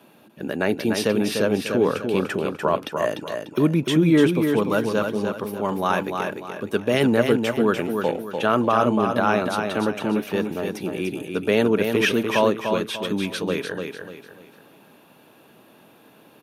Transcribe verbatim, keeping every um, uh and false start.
and the nineteen seventy-seven tour came to an abrupt end. It would be two years before Led Zeppelin would perform live again, but the band never toured in full. John Bonham would die on September twenty-fifth, nineteen eighty. The band would officially call it quits two weeks later.